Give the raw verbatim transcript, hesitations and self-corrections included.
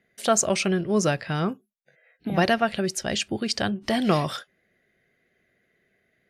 Das auch schon in Osaka. Ja. Wobei, da war, glaube ich, zweispurig dann dennoch.